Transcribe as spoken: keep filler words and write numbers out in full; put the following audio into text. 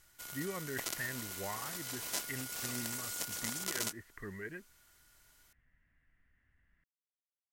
Do you understand why this insane must be and is permitted?